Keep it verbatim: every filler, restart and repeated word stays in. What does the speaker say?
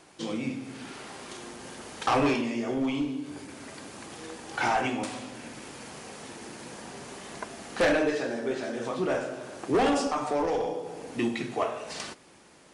sọ yìí àwọn èèyàn ìyàwó yín kárí wọn kẹ́hìn náà bẹ́ẹ̀ ṣàlàyé bẹ́ẹ̀ ṣàlàyé for so that once and for all they will keep quiet.